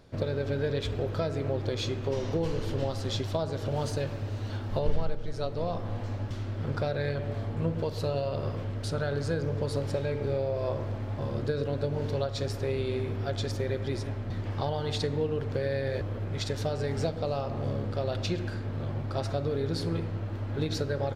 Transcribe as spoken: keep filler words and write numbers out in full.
Punctele de vedere și cu ocazii multe și pe goluri frumoase și faze frumoase. A urmat repriza a doua, în care nu pot să, să realizez, nu pot să înțeleg uh, dezrondământul acestei, acestei reprize. Am luat niște goluri pe niște faze exact ca la, ca la circ, cascadorii râsului, lipsă de marcare.